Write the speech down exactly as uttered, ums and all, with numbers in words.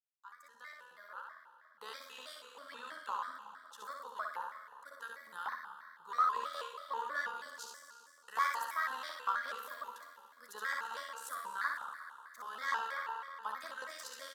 മധ്യപ്രദേശിലെ